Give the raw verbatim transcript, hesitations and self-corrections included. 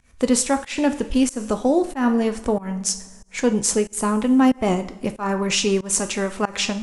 The destruction of the peace of the whole family of Thorns. Shouldn't sleep sound in my bed, if I were she, with such a reflection.